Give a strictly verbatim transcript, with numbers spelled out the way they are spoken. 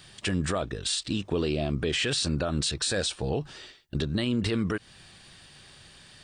and druggist, equally ambitious and unsuccessful, and had named him